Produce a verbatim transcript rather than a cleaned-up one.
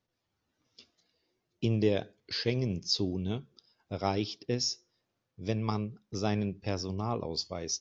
In der Schengen-Zone reicht es, wenn man seinen Personalausweis